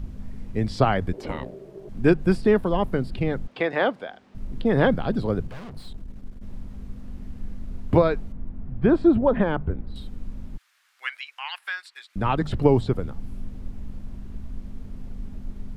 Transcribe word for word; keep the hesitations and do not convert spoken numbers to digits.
inside the ten. This, this Stanford offense can't can't have that. You can't have that. I just let it bounce. But this is what happens when the offense is not explosive enough.